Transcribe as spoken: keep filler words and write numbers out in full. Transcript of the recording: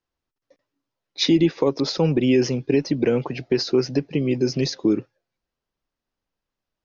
Tire fotos sombrias em preto e branco de pessoas deprimidas no escuro.